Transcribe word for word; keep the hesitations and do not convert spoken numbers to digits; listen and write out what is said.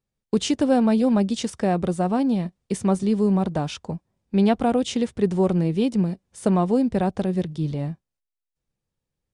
Учитывая мое магическое образование и смазливую мордашку, меня пророчили в придворные ведьмы самого императора Вергилия.